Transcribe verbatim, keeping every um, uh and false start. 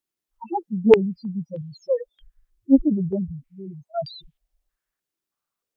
I have to do a little bit of research into the job description.